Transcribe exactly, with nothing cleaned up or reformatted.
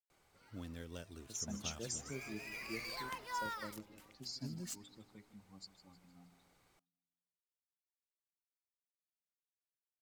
when they're let loose from the classroom.